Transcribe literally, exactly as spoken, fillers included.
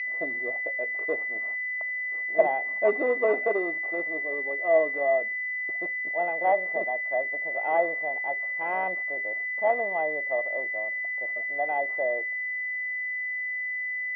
at Christmas. Yeah. As soon as I said it was Christmas, I was like, oh, God. Well, I'm glad you said that, Craig, because I was saying, I can't do this. Tell me why you thought, oh, God, at Christmas. And then I said,